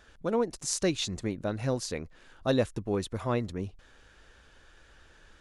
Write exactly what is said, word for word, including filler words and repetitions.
When I went to the station to meet Van Helsing, I left the boys behind me.